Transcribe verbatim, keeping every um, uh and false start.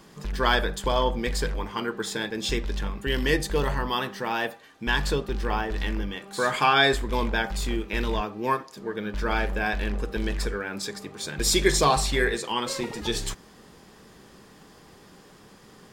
Drive at twelve, mix at one hundred percent, and shape the tone. For your mids, go to harmonic drive, max out the drive and the mix. For our highs, we're going back to analog warmth. We're gonna drive that and put the mix at around sixty percent. The secret sauce here is honestly to just